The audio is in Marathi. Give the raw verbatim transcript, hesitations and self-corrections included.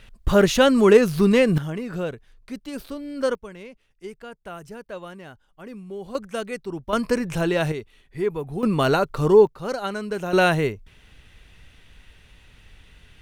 फरशांमुळे जुने न्हाणीघर किती सुंदरपणे एका ताज्यातवान्या आणि मोहक जागेत रूपांतरित झाले आहे हे बघून मला खरोखर आनंद झाला आहे.